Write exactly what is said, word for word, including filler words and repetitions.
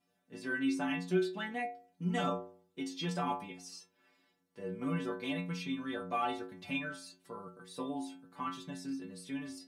Is there any science to explain that? No, it's just obvious. The moon is organic machinery. Our bodies are containers for our souls, our consciousnesses, and as soon as